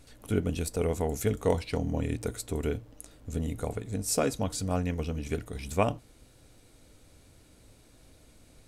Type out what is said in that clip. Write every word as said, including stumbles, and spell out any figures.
który będzie sterował wielkością mojej tekstury wynikowej. Więc size maksymalnie może mieć wielkość dwa.